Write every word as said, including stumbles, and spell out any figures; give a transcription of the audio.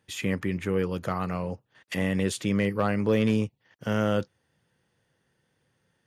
champion Joey Logano and his teammate Ryan Blaney uh,